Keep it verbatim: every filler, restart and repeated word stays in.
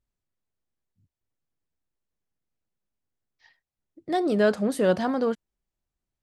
那你的同学他们都